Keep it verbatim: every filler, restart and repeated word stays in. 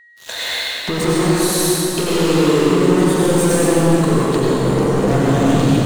Pues, eh,